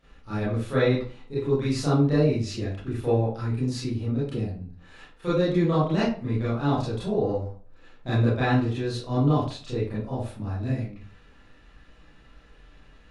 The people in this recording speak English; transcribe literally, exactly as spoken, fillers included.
I am afraid it will be some days yet before I can see him again, for they do not let me go out at all, and the bandages are not taken off my leg.